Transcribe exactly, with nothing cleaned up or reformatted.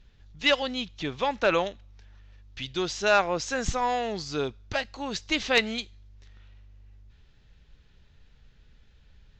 Véronique Ventalon, puis dossard cinq cent onze Paco Stéphanie,